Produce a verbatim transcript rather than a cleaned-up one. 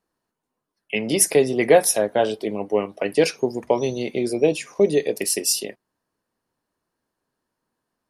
Индийская делегация окажет им обоим поддержку в выполнении их задач в ходе этой сессии.